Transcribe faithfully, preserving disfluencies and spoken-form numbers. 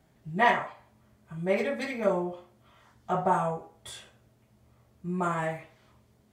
Now, I made a video about my